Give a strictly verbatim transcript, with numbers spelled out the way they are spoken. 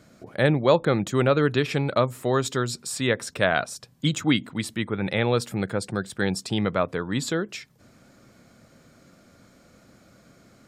And welcome to another edition of Forrester's C X Cast. Each week, we speak with an analyst from the customer experience team about their research,